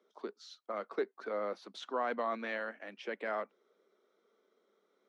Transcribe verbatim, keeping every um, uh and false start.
click, uh, click uh, subscribe on there and check out